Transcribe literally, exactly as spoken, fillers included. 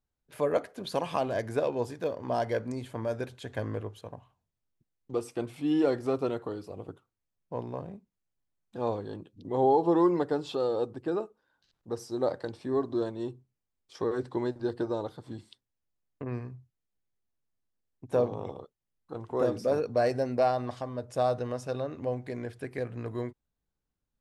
اتفرجت بصراحة على أجزاء بسيطة، ما عجبنيش فما قدرتش أكمله بصراحة. بس كان في اجزاء تانية كويسة على فكرة. والله. اه يعني هو اوفرول ما كانش قد كده، بس لا كان في برضه يعني ايه شوية كوميديا كده على خفيف. مم. طب فكان طب كويس يعني. ب- بعيدا بقى عن محمد سعد مثلا، ممكن نفتكر نجوم